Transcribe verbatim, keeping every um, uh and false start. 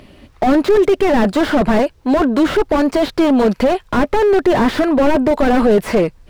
অঞ্চলটিকে রাজ্যসভায় মোট দুশো পঞ্চাশটির মধ্যে আটান্নটি আসন বরাদ্দ করা হয়েছে।